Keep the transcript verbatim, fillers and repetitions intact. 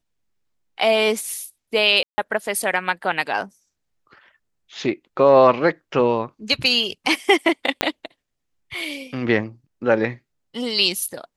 Es de la profesora McGonagall. Sí, correcto. Yupi. Bien, dale. Listo.